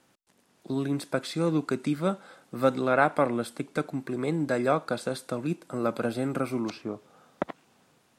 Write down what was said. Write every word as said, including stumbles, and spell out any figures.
La Inspecció Educativa vetllarà per l'estricte compliment d'allò que s'ha establit en la present resolució.